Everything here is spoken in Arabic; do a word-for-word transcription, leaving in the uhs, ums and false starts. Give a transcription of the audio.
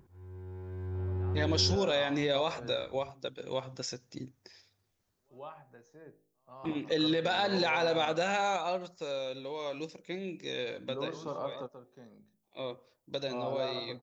هي مشهورة يعني، هي واحدة آه واحدة ب- واحدة ستين. واحدة ست. اه مم. اللي افتكرت بقى اللي اللي هو على بعدها ارت اللي هو لوثر كينج، آه، بدأ لوثر شوية. ارثر كينج. اه بدأ ان اه هو لا انا ي... كنت